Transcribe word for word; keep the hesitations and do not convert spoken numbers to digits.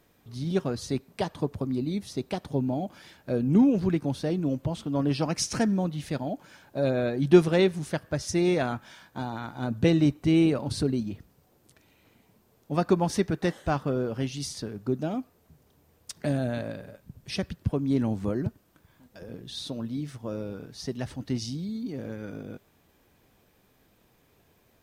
dire ces quatre premiers livres, ces quatre romans. Euh, nous, on vous les conseille. Nous, on pense que dans des genres extrêmement différents, euh, ils devraient vous faire passer un, un, un bel été ensoleillé. On va commencer peut-être par euh, Régis Godin. Euh, chapitre premier, L'Envol. Euh, son livre, euh, c'est de la fantaisie. Euh,